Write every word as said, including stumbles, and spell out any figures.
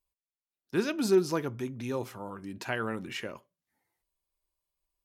This episode is like a big deal for the entire run of the show.